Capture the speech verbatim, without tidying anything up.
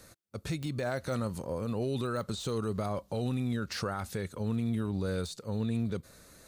a piggyback on a, an older episode about owning your traffic, owning your list, owning the